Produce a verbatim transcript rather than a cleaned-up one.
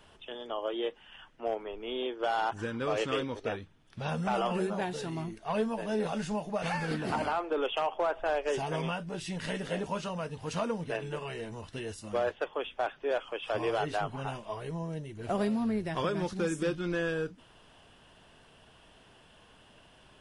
چنین آقای مومنی و زنده باشین آقای مختاری. ممنون بر شما آقای مختاری. حال شما خوب؟ الحمدلله. الحمدلله. شما خوب هستین؟ سلامت باشین. خیلی خیلی خوش آمدین. خوشحالمون کردین آقای مختاری اصفهانی. باعث خوشبختی و خوشحالی بنده ام. آقای مومنی آقای مومنی آقای مختاری بدون